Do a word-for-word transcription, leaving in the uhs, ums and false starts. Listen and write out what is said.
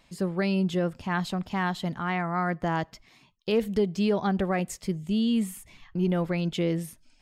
There's a range of cash on cash and I R R that if the deal underwrites to these, you know, ranges,